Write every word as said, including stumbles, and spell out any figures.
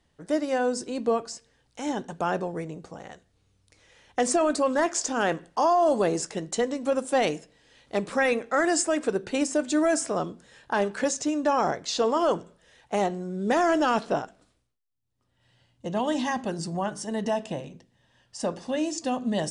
videos, ebooks, and a Bible reading plan. And so until next time, always contending for the faith and praying earnestly for the peace of Jerusalem, I'm Christine Darg. Shalom and Maranatha. It only happens once in a decade, so please don't miss